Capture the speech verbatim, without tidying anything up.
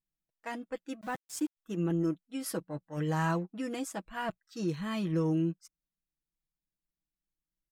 การปฏิบัติสิทธิมนุษย์อยู่สปป.ลาวอยู่ในสภาพขี้ห้ายลง